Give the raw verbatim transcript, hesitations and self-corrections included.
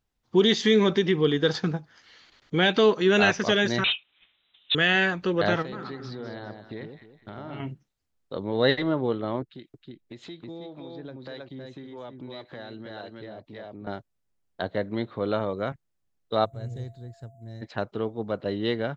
पूरी स्विंग होती थी बॉल इधर से था। मैं तो इवन ऐसे आप चैलेंज अपने था, मैं तो बता रहा हूँ एफएनसीज जो है आपके, हाँ, ना। तो वही मैं बोल रहा हूँ कि कि इसी को मुझे लगता है कि इसी को आपने ख्याल में लाके आपने अपना एकेडमी खोला होगा। तो आप ऐसे ही ट्रिक्स अपने छात्रों को बताइएगा